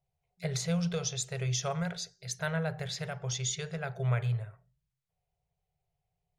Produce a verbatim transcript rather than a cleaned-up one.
Els seus dos estereoisòmers estan a la tercera posició de la cumarina.